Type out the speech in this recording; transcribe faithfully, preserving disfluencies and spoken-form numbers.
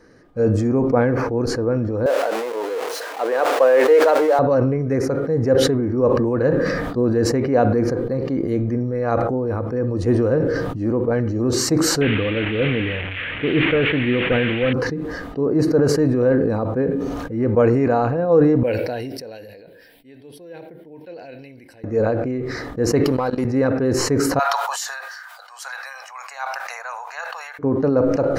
Zero point four seven जो है earning हो गए। अब यहाँ पर डे का भी आप अर्निंग देख सकते हैं जब से वीडियो अपलोड है। तो जैसे कि आप देख सकते हैं कि एक दिन में आपको यहाँ पे मुझे जो है zero point zero six dollar जो है मिले हैं। तो इस तरह से ज़ीरो पॉइंट वन थ्री, तो इस तरह से जो है यहाँ पे ये बढ़ ही रहा है और ये बढ़ता ही चला जाएगा। ये दोस्तों यहाँ पे टोटल अर्निंग दिखाई दे रहा है कि जैसे कि मान लीजिए यहाँ पे सिक्स था तो कुछ दूसरे दिन जुड़ के यहाँ पे तेरह हो गया, तो ये टोटल अब तक